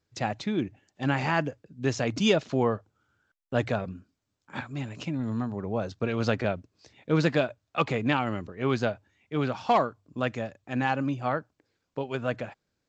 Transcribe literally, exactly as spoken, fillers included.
tattooed. And I had this idea for like, um, oh man, I can't even remember what it was, but it was like a, it was like a, okay, now I remember. It was a, it was a heart, like a anatomy heart, but with like a